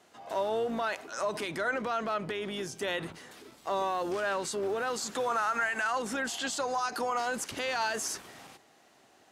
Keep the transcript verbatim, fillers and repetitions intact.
Oh my, okay, Garten Bonbon Baby is dead. Uh, what else? What else is going on right now? There's just a lot going on. It's chaos.